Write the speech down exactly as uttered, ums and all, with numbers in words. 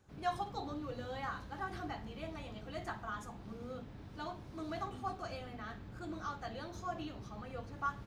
ยังคบกับมึงอยู่เลยอ่ะแล้วถ้าทำแบบนี้ได้ยังไงอย่างไงเขาเรียกจับปลาสองมือแล้วมึงไม่ต้องโทษตัวเองเลยนะคือมึงเอาแต่เรื่องข้อดีของเขามายกใช่ปะ